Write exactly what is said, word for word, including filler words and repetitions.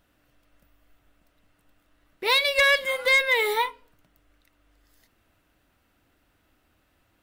Beni gördün değil mi?